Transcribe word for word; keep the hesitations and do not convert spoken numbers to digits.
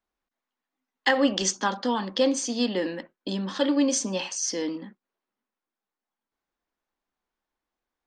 A wi yesṭerṭuren kan s yilem, yemxel win i sen-iḥessen.